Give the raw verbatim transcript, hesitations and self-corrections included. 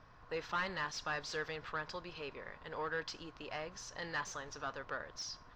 They find nests by observing parental behavior in order to eat the eggs and nestlings of other birds.